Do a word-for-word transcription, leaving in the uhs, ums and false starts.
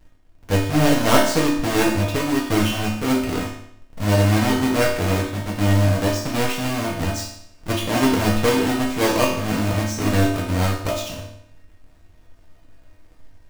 The time not so clear until the occasion occurred to him, and then immediately afterwards he began an investigation and movements, which ended in the total overthrow of him and reinstated of beyond question.